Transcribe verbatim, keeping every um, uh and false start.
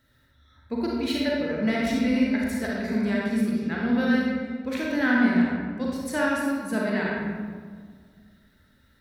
Pokud píšete podobné příběhy a chcete, abychom nějaký z nich namluvili, pošlete nám je na podcast zavináč